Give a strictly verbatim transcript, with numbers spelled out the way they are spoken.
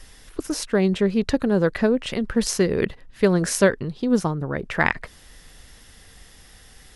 With the stranger, he took another coach and pursued, feeling certain he was on the right track.